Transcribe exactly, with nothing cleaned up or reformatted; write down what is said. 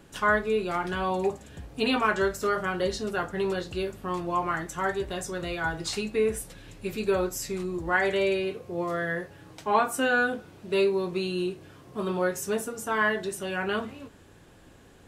Target, y'all know any of my drugstore foundations I pretty much get from Walmart and Target. That's where they are the cheapest. If you go to Rite Aid or Ulta, they will be on the more expensive side, just so y'all know.